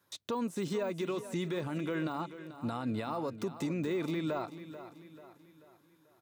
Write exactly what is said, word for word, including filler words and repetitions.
ಇಷ್ಟೊಂದ್ ಸಿಹಿಯಾಗಿರೋ ಸೀಬೆ ಹಣ್ಣುಗಳನ್ನ ನಾನ್ ಯಾವತ್ತೂ ತಿಂದೇ ಇರ್ಲಿಲ್ಲ.